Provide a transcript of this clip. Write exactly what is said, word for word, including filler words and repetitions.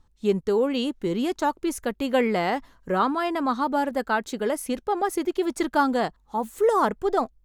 என் தோழி பெரிய சாக்பீஸ் கட்டிகள்ல ராமாயண, மஹாபாரத காட்சிகளை சிற்பமா செதுக்கி வச்சிருக்காங்க. அவ்ளோ அற்புதம்.